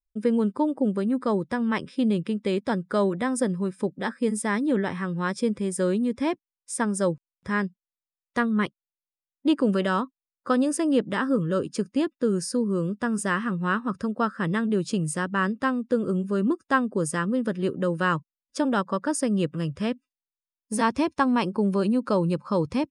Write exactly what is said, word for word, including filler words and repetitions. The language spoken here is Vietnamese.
về nguồn cung cùng với nhu cầu tăng mạnh khi nền kinh tế toàn cầu đang dần hồi phục đã khiến giá nhiều loại hàng hóa trên thế giới như thép, xăng dầu, than tăng mạnh. Đi cùng với đó, có những doanh nghiệp đã hưởng lợi trực tiếp từ xu hướng tăng giá hàng hóa hoặc thông qua khả năng điều chỉnh giá bán tăng tương ứng với mức tăng của giá nguyên vật liệu đầu vào, trong đó có các doanh nghiệp ngành thép. Giá thép tăng mạnh cùng với nhu cầu nhập khẩu thép